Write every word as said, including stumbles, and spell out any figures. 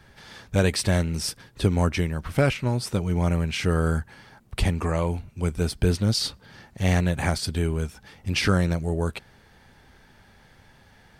That extends to more junior professionals that we want to ensure can grow with this business. And it has to do with ensuring that we're working